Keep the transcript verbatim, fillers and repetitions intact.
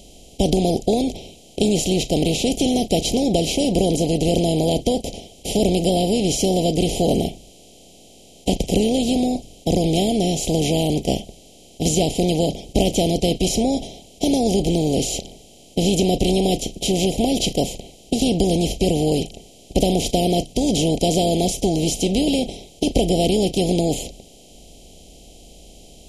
— подумал он и не слишком решительно качнул большой бронзовый дверной молоток в форме головы веселого грифона. Открыла ему румяная служанка. Взяв у него протянутое письмо, она улыбнулась. Видимо, принимать чужих мальчиков ей было не впервой, потому что она тут же указала на стул в вестибюле и проговорила, кивнув: